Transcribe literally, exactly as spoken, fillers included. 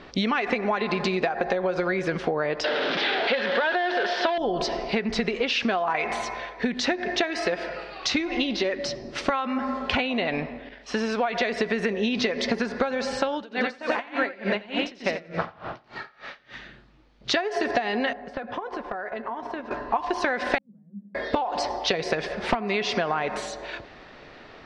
You might think, why did he do that? But there was a reason for it. His brothers sold him to the Ishmaelites, who took Joseph to Egypt from Canaan. So this is why Joseph is in Egypt, because his brothers sold him. They were so angry and they hated him. Joseph then, so Potiphar, an officer of Pharaoh, bought Joseph from the Ishmaelites.